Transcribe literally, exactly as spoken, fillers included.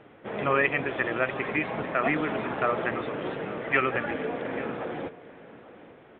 No dejen de celebrar que Cristo está vivo y resucitado entre nosotros. Dios los bendiga.